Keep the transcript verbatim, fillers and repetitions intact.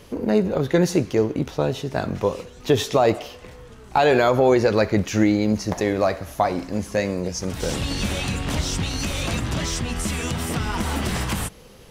Maybe I was going to say guilty pleasure then, but just like, I don't know, I've always had like a dream to do like a fighting thing or something.